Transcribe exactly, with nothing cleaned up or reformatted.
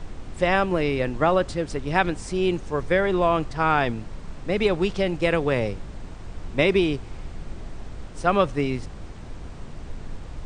family and relatives that you haven't seen for a very long time. Maybe a weekend getaway. Maybe some of these